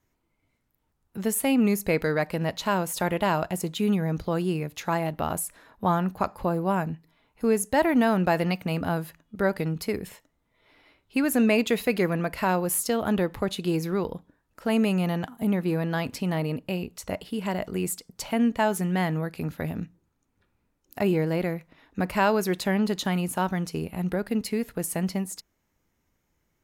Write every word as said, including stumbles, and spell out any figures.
The same newspaper reckoned that Chao started out as a junior employee of Triad boss Wan Kwak Koi Wan, who is better known by the nickname of Broken Tooth. He was a major figure when Macau was still under Portuguese rule, claiming in an interview in nineteen ninety-eight that he had at least ten thousand men working for him. A year later, Macau was returned to Chinese sovereignty and Broken Tooth was sentenced